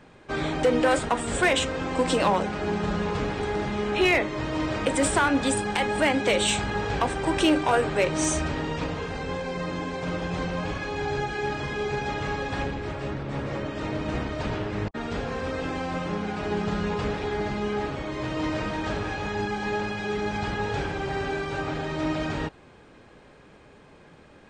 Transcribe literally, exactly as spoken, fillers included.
Then dose of fresh cooking oil. Here is some disadvantage of cooking oil waste.